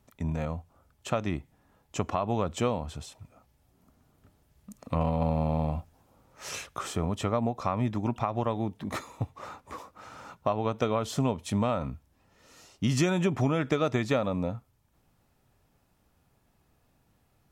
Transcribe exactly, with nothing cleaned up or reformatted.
있네요. 차디, 저 바보 같죠? 하셨습니다. 어, 글쎄요. 제가 뭐 감히 누구를 바보라고, 바보 같다고 할 수는 없지만, 이제는 좀 보낼 때가 되지 않았나?